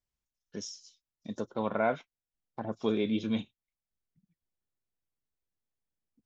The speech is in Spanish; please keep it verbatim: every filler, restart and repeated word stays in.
Pues me toca ahorrar para poder irme.